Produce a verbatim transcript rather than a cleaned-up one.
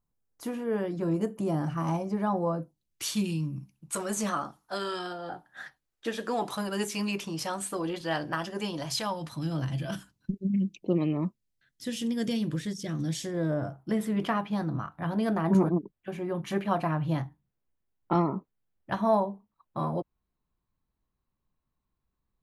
就是有一个点还就让我挺怎么讲，呃，就是跟我朋友那个经历挺相似，我就一直在拿这个电影来笑我朋友来着。怎么呢？就是那个电影不是讲的是类似于诈骗的嘛，然后那个男主人嗯嗯就是用支票诈骗，嗯然后。嗯，我